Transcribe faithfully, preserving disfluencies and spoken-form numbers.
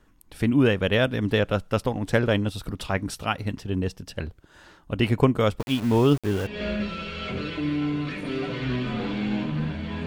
finde ud af, hvad det er. Jamen der, der, der står nogle tal derinde, og så skal du trække en streg hen til det næste tal. Og det kan kun gøres på en måde ved at...